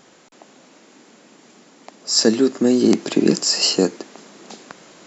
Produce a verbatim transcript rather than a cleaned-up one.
салют моей привет сосед